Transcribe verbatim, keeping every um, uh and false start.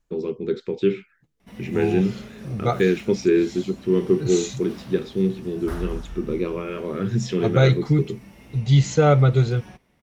dans un contexte sportif, j'imagine. Bah, Après, je pense que c'est c'est surtout un peu pour, pour les petits garçons qui vont devenir un petit peu bagarreurs euh, si on les ah met à bah la boxe, écoute, quoi. dis ça à ma deuxième.